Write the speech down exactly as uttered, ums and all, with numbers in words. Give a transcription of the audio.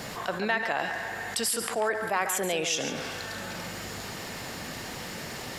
of Mecca to support vaccination.